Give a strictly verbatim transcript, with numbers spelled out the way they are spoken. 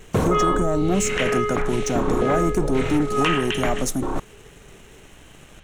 जो कि almost battle तक पहुंच जाता हुआ ये कि दो टीम खेल रहे थे आपस में।